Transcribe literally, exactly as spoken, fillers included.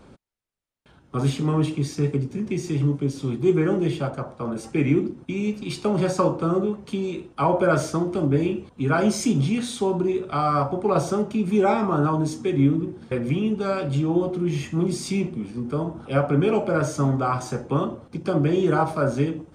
Nós estimamos que cerca de trinta e seis mil pessoas deverão deixar a capital nesse período e estamos ressaltando que a operação também irá incidir sobre a população que virá a Manaus nesse período, é, vinda de outros municípios. Então, é a primeira operação da Arcepan que também irá fazer